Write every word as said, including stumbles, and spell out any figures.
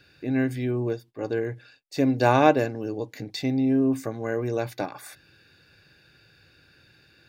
interview with Brother Tim Dodd, and we will continue from where we left off.